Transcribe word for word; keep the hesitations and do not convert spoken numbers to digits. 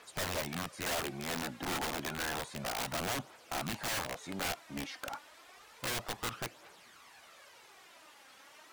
Stane iniciály mien druhovedeného syna Adama a Michalovho syna Miška. Bolo to perfektné.